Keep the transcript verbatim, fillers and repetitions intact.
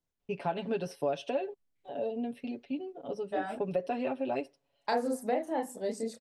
Wie kann ich mir das vorstellen, äh, in den Philippinen? Also wie, Ja. vom Wetter her vielleicht? Also das Wetter ist richtig